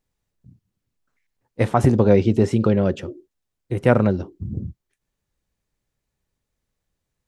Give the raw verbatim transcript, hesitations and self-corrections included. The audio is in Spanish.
Es fácil porque dijiste cinco y no ocho. Cristiano Ronaldo.